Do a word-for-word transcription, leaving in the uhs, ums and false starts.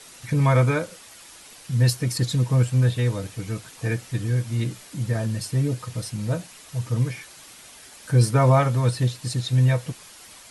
İki numarada meslek seçimi konusunda şey var. Çocuk tereddüt ediyor. Bir ideal mesleği yok kafasında oturmuş. Kızda vardı, o seçti, seçimini yaptık.